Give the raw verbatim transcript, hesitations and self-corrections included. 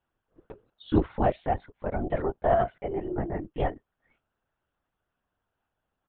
Sus fuerzas fueron derrotadas en el manantial.